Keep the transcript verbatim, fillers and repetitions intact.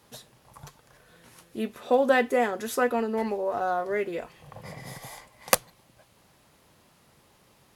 You hold that down, just like on a normal uh, radio.